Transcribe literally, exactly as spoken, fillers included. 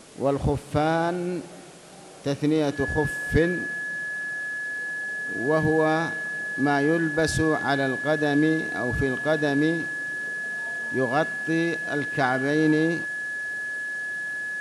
والخفان تثنية خف، وهو ما يلبس على القدم أو في القدم يغطي الكعبين